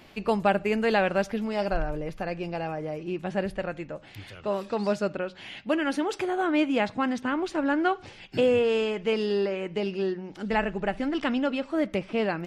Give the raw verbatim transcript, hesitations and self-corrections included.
y compartiendo, y la verdad es que es muy agradable estar aquí en Garabaya y pasar este ratito con, con vosotros. Bueno, nos hemos quedado a medias, Juan. Estábamos hablando eh, del, del, de la recuperación del Camino Viejo de Tejeda.